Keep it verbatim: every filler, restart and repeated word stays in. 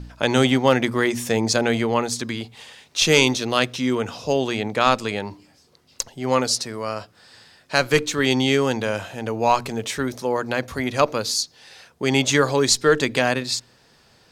I know you want to do great things. I know you want us to be changed and like you and holy and godly, and you want us to uh, have victory in you and to, and to walk in the truth, Lord. And I pray you'd help us. We need your Holy Spirit to guide us.